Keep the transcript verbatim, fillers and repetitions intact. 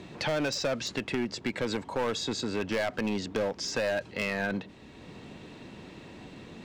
ton of substitutes because, of course, this is a Japanese built set, and